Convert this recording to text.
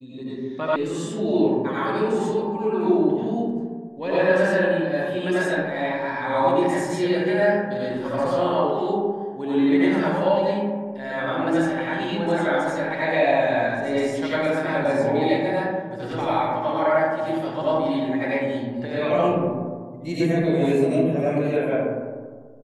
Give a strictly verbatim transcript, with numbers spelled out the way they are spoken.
طيب الصخور عواميد الصخور كل الوقود، ولا مثلا يبقى في مثلا آه، عواميد اساسيه كده بالخرسانه والطوب واللي منها فاضي آه، معمول مثلا حديد وزرع مثلا حاجه زي الشجره اسمها بازميليه كده بتطلع طبعا كتير في الفضاء. دي الحاجات دي انت ايه رايك؟ دي دي حاجه كويسه، دي بتعمل كده فعلا.